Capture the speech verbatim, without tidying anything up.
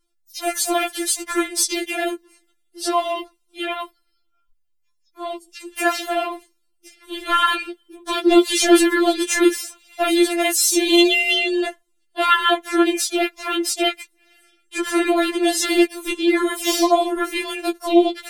Looks like it's the greatest again. It's all, you know, all together. I'd love to show everyone the truth by using that scene. That pruning stick, prune stick, to prune away the mosaic of the year, revealing the gold.